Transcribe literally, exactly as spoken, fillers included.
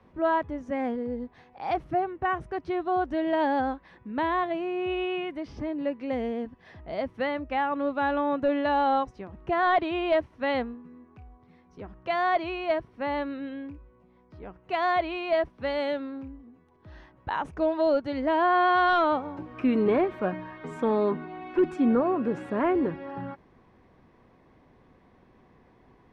déploie tes ailes et fais parce que tu vaux de l'or. Marie déchaîne le glaive, F M car nous valons de l'or sur Cadi F M, sur Cadi F M, sur Cadi F M, parce qu'on vaut de l'or. Cunef, son petit nom de scène,